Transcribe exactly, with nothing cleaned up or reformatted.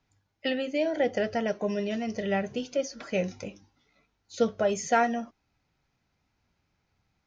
El video retrata la comunión entre el artista y su gente, sus paisanos,